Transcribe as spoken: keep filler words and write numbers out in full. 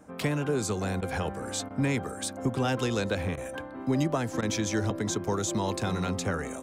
Canada is a land of helpers, neighbors, who gladly lend a hand. When you buy French's, you're helping support a small town in Ontario.